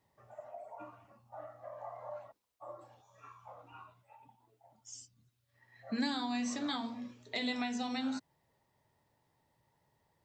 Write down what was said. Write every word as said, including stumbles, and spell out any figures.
Não, esse não. Ele é mais ou menos